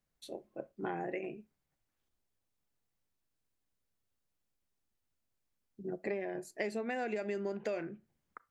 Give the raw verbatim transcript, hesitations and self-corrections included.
Super madre, no creas. Eso me dolió a mí un montón.